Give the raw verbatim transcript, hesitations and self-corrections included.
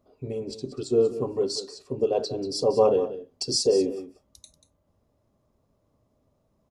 means to preserve from risk, from the Latin salvare, to save.